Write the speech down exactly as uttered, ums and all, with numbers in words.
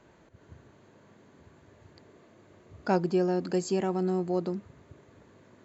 как делают газированную воду